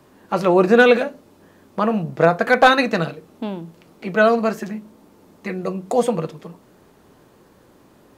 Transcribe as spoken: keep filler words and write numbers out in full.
అసలు ఒరిజినల్గా మనం బ్రతకటానికి తినాలి. ఇప్పుడు ఎలా ఉంది పరిస్థితి? తినడం కోసం బ్రతుకుతున్నాం.